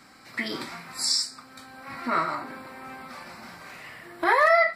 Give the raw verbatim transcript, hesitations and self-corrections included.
beach. Um, what?